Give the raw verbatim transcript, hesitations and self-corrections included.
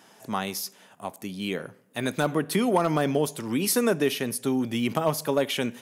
mice of the year. And at number two, one of my most recent additions to the mouse collection